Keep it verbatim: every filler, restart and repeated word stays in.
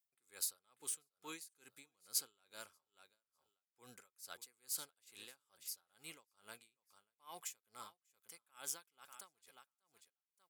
व्यसनापसून पयस करपी मनसल्लागार हांव, पूण ड्रग्साचें व्यसन आशिल्ल्या हजारांनी लोकांलागीं पावंक शकना तें काळजाक लागता म्हज्या.